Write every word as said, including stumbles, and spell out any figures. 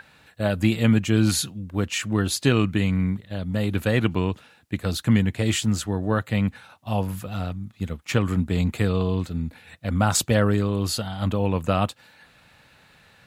uh, the images which were still being uh, made available because communications were working of, um, you know, children being killed and uh, mass burials and all of that.